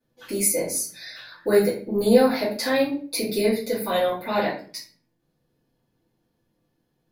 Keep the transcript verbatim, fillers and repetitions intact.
thesis, with neoheptine to give the final product.